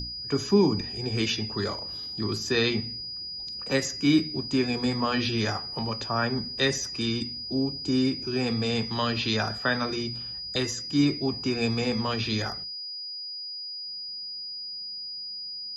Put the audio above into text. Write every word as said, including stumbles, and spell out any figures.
The food in Haitian Creole. You will say, est-ce que ou te reme manger a? One more time. Est-ce que ou te reme manger a? Finally, est-ce que ou te reme manger a?